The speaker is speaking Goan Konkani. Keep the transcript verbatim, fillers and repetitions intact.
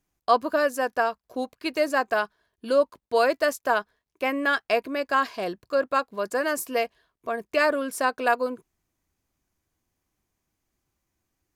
अपघात जाता खूब कितें जाता लोक पयत आसता केन्ना एकामेकां हेल्प करपाक वचनासले पण त्या रुल्साक लागून